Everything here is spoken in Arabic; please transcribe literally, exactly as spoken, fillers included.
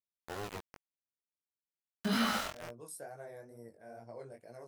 آه، بص انا يعني آه، هقول لك انا